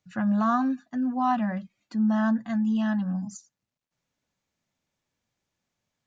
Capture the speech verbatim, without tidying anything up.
from land and water to man and the animals.